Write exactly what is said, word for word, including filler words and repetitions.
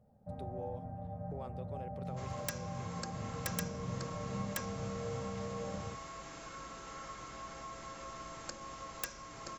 estuvo jugando con el protagonista todo el tiempo.